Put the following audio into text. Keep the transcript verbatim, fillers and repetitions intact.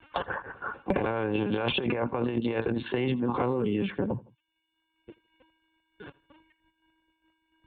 Cara, eu já cheguei a fazer dieta de seis mil calorias, cara.